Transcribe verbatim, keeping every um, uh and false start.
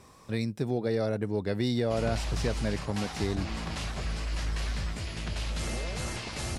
När du inte vågar göra det vågar vi göra. Speciellt när det kommer till